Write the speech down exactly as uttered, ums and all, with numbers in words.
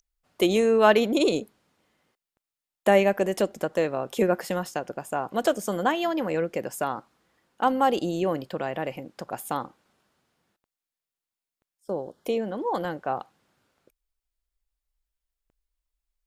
っていう割に、大学でちょっと例えば休学しましたとかさ、まあちょっとその内容にもよるけどさ、あんまりいいように捉えられへんとかさ、そうっていうのもなんか